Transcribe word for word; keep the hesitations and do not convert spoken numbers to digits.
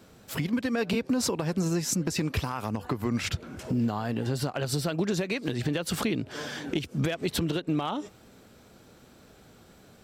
Zufrieden mit dem Ergebnis oder hätten Sie sich es ein bisschen klarer noch gewünscht? Nein, das ist, das ist ein gutes Ergebnis. Ich bin sehr zufrieden. Ich bewerbe mich zum dritten Mal.